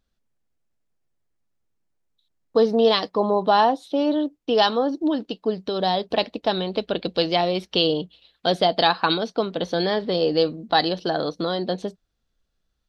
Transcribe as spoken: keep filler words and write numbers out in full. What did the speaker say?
Pues mira, como va a ser, digamos, multicultural prácticamente, porque pues ya ves que, o sea, trabajamos con personas de, de varios lados, ¿no? Entonces